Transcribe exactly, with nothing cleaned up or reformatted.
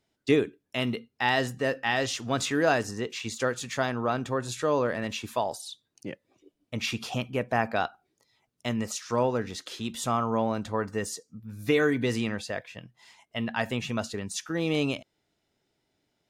dude. And as that, as she, once she realizes it, she starts to try and run towards the stroller, and then she falls. Yeah. And she can't get back up. And the stroller just keeps on rolling towards this very busy intersection. And I think she must have been screaming.